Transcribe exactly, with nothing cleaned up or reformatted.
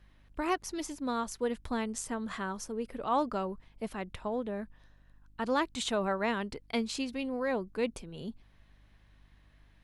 Perhaps Missus Moss would have planned somehow so we could all go if I'd told her. I'd like to show her around, and she's been real good to me.